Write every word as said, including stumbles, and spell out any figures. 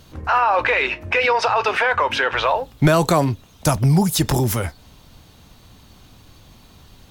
Ah, oké. Okay. Ken je onze autoverkoopservice al? Melkan, dat moet je proeven.